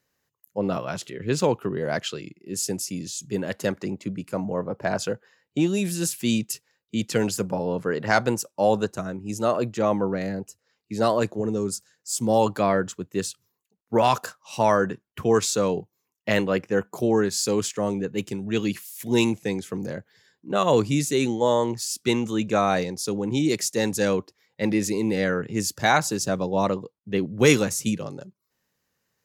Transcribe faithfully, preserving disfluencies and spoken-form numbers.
well, not last year, his whole career actually is since he's been attempting to become more of a passer. He leaves his feet. He turns the ball over. It happens all the time. He's not like Ja Morant. He's not like one of those small guards with this rock hard torso and like their core is so strong that they can really fling things from there. No, he's a long, spindly guy. And so when he extends out and is in air, his passes have a lot of, they way less heat on them.